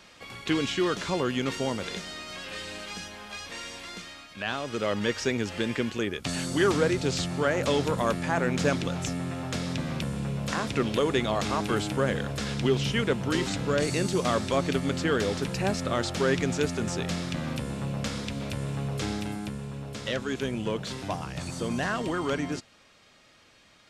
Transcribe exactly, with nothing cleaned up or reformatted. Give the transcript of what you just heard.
to ensure color uniformity. Now that our mixing has been completed, we're ready to spray over our pattern templates. After loading our hopper sprayer, we'll shoot a brief spray into our bucket of material to test our spray consistency. Everything looks fine, so now we're ready to